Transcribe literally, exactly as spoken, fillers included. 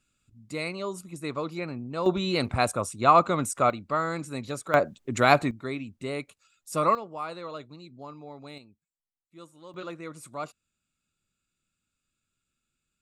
Daniels because they have O G Anunoby and Pascal Siakam and Scotty Burns, and they just gra- drafted Grady Dick. So I don't know why they were like, we need one more wing. Feels a little bit like they were just rushing.